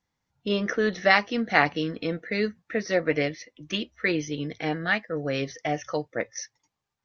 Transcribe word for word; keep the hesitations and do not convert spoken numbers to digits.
He includes vacuum packing, improved preservatives, deep freezing, and microwaves as culprits.